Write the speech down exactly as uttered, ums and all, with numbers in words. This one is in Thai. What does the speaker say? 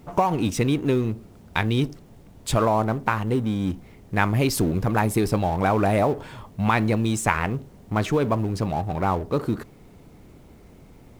กล้องอีกชนิดหนึ่งอันนี้ชะลอน้ำตาลได้ดีนำให้สูงทำลายเซลล์สมองแล้วแล้วมันยังมีสารมาช่วยบำรุงสมองของเราก็คือ